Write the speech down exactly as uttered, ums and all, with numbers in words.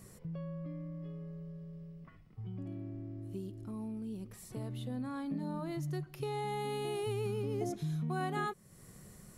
The only exception I know is the case when I'm